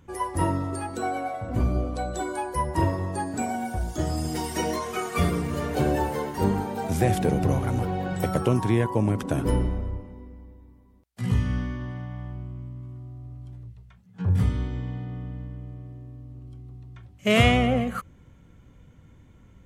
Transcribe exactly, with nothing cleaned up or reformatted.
Δεύτερο πρόγραμμα εκατόν τρία κόμμα επτά. Έχω